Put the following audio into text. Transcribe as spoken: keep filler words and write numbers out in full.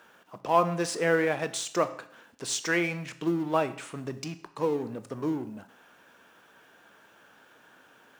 Upon this area had struck the strange blue light from the deep cone of the moon.